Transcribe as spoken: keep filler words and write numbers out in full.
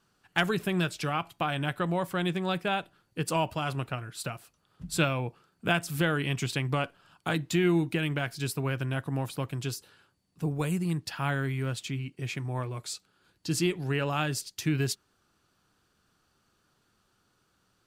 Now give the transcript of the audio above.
everything that's dropped by a necromorph or anything like that, it's all plasma cutter stuff. So that's very interesting. But I do, getting back to just the way the necromorphs look and just the way the entire U S G Ishimura looks, to see it realized to this